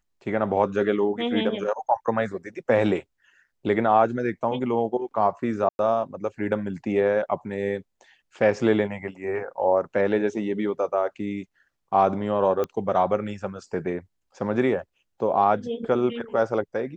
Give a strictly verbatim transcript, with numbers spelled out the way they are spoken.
ठीक है ना, बहुत जगह लोगों की हम्म फ्रीडम जो हम्म है वो कॉम्प्रोमाइज होती थी पहले। लेकिन आज मैं देखता हूँ कि लोगों को काफी ज्यादा मतलब फ्रीडम मिलती है अपने फैसले लेने के लिए। और पहले जैसे ये भी होता था कि आदमी और औरत को बराबर नहीं समझते थे, समझ रही है। तो हम्म आजकल हम्म मेरे को हम्म ऐसा लगता है कि